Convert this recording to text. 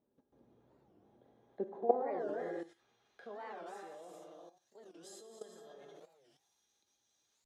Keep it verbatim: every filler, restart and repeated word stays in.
The core is coaxial with solenoid.